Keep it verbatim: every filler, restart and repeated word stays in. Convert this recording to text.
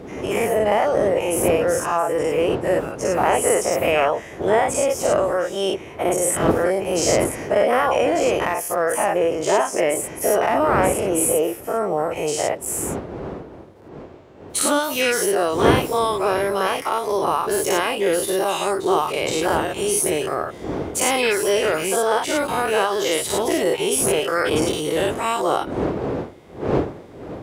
Evaluating solidity, the devices fail, led to overheat and discomfort in patients, but now imaging experts have made adjustments so M R I can be safe for more patients. Twelve years ago, lifelong runner Mike Unkelbach was diagnosed with a heart blockage and got a pacemaker. Ten years later, his electrocardiologist told him the pacemaker indicated a problem.